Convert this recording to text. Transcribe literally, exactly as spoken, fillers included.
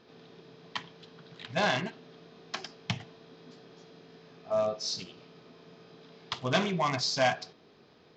Then, uh, let's see. Well, then we want to set